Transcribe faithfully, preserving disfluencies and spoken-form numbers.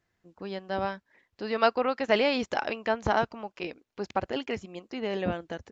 Uy, andaba. Entonces yo me acuerdo que salía y estaba bien cansada, como que, pues parte del crecimiento y de levantarte